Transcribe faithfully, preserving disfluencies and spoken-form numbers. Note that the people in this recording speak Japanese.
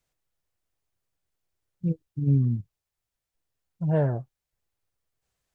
うん。ええ。